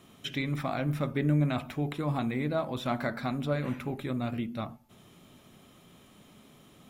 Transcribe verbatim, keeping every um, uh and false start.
Es bestehen vor allem Verbindungen nach Tokio Haneda, Osaka Kansai und Tokio Narita.